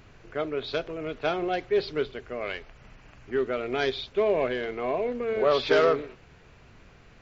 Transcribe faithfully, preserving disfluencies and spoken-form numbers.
Come to settle in a town like this, Mister Corey. You got a nice store here and all, but... Well, Sheriff,